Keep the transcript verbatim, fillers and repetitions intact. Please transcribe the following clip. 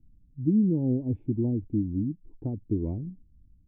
Do you know I should like to reap, cut the rye?